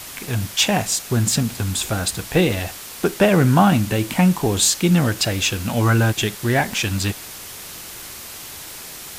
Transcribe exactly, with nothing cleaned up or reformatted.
and chest when symptoms first appear, but bear in mind they can cause skin irritation or allergic reactions if